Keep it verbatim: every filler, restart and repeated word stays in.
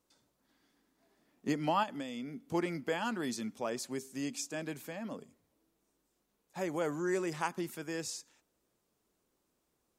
It might mean putting boundaries in place with the extended family. Hey, we're really happy for this.